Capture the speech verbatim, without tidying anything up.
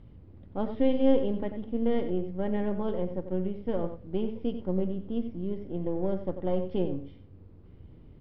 Australia in particular is vulnerable as a producer of basic commodities used in the world supply chain.